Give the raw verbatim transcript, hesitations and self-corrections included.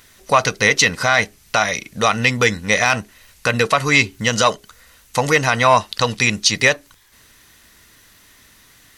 Qua thực tế triển khai tại đoạn Ninh Bình, Nghệ An, cần được phát huy, nhân rộng. Phóng viên Hà Nho thông tin chi tiết.